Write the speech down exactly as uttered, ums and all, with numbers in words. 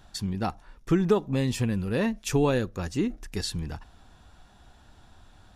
불독 맨션의 노래 좋아요까지 듣겠습니다.